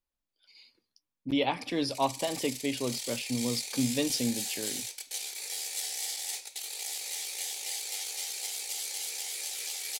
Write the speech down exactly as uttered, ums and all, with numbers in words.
The actor's authentic facial expression was convincing the jury.